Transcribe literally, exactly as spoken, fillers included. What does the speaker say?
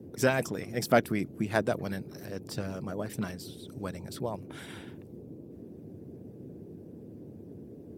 Exactly. In fact, we, we had that one at, at uh, my wife and I's wedding as well.